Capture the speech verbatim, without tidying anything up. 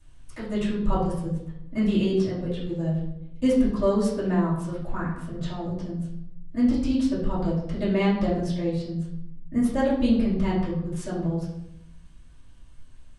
The true publicist, in the age in which we live, is to close the mouths of quacks and charlatans, and to teach the public to demand demonstrations, instead of being contented with symbols.